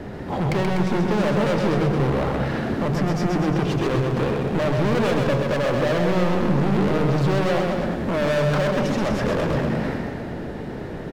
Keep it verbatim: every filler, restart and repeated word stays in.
保険については新しいことが次々出てきていて、まあ、じゅうねん経ったらだいぶ事情が変わってきてますからね。